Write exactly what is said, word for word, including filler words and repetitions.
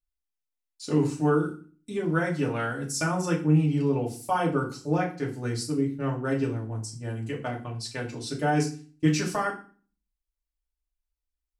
So if we're irregular, it sounds like we need a little fiber collectively so that we can go regular once again and get back on the schedule. So guys, get your fiber.